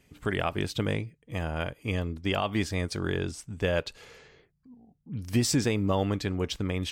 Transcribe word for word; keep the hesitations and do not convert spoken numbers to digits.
It's pretty obvious to me. Uh, and the obvious answer is that this is a moment in which the mainstream